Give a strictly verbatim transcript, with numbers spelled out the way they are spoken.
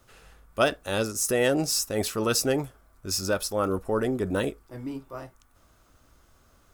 But as it stands, thanks for listening. This is Epsilon reporting. Good night. And me. Bye.